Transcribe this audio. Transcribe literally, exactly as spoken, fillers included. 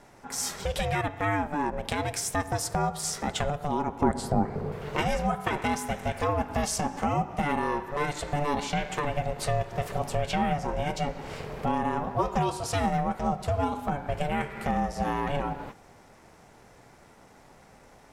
You can get a pair of uh, mechanics stethoscopes at your local auto parts store. And these work fantastic. They come with this uh, probe that uh, managed to bend out of shape trying to get into difficult to reach areas on the engine. But uh, one could also say that they work a little too well for a beginner because, uh, you know,